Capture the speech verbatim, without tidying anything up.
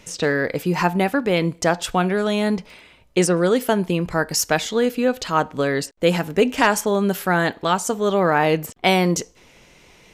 If you have never been, Dutch Wonderland is a really fun theme park, especially if you have toddlers. They have a big castle in the front, lots of little rides, and